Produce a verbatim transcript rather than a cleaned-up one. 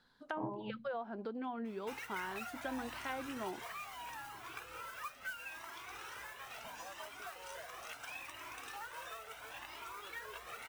当地也会有很多那种旅游团，是专门开这种。